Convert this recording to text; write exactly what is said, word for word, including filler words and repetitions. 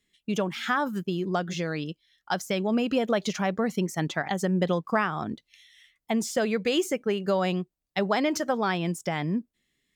You don't have the luxury of saying, well, maybe I'd like to try a birthing center as a middle ground. And so you're basically going, I went into the lion's den.